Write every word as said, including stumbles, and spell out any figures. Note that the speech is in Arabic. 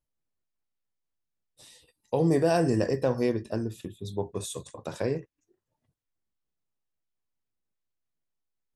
امي بقى اللي لقيتها وهي بتقلب في الفيسبوك بالصدفه، تخيل.